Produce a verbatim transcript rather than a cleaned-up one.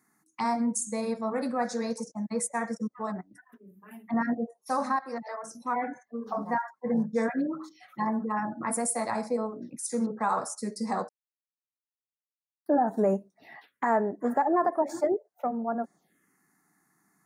and they've already graduated and they started employment. And I'm just so happy that I was part of that journey. And um, as I said, I feel extremely proud to, to help. Lovely. Um, we've got another question from one of